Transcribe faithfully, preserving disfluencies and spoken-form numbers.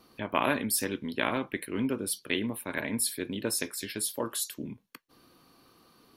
Er war im selben Jahr Begründer des Bremer Vereins für Niedersächsisches Volkstum.